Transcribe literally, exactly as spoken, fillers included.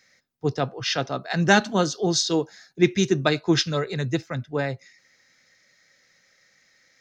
put up or shut up. And that was also repeated by Kushner in a different way.